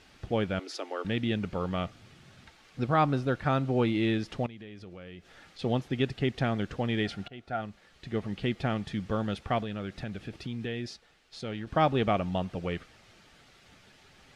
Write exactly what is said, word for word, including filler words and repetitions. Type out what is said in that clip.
deploy them somewhere, maybe into Burma. The problem is their convoy is twenty days away. So once they get to Cape Town, they're twenty days from Cape Town. To go from Cape Town to Burma is probably another ten to fifteen days. So you're probably about a month away.